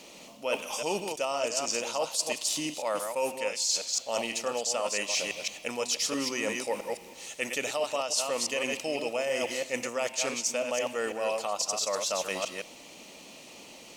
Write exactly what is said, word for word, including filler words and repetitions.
what hope does is it helps to keep our focus on eternal salvation and what's truly important, and can help us from getting pulled away in directions that might very well cost us our salvation.